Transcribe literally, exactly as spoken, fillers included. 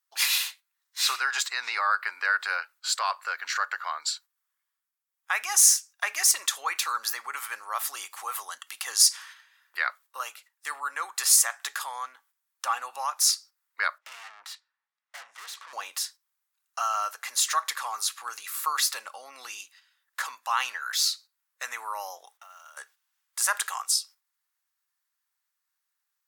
So they're just in the Ark and there to stop the Constructicons. I guess I guess in toy terms they would have been roughly equivalent because, yeah, like there were no Decepticon Dinobots. Yeah, and at this point, uh, the Constructicons were the first and only combiners, and they were all uh, Decepticons.